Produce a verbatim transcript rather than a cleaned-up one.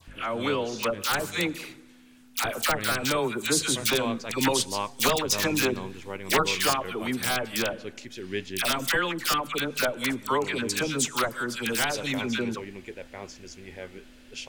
I will, but I think, I, in fact, I know that this has been the most well-attended workshop that we've had yet. And I'm fairly confident that we've broken attendance records, and it hasn't even been